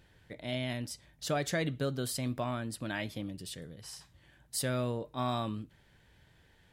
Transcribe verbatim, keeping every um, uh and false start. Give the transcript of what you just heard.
And so I tried to build those same bonds when I came into service. So um,